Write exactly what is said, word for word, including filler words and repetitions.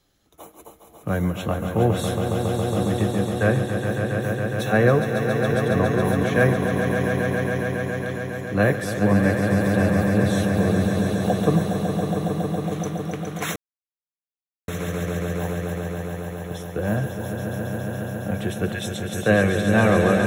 Very much like a horse, that we did the other day. Tail, still oblong in shape. Legs, one leg comes down like this, bottom. Just there. Notice the distance there is narrower.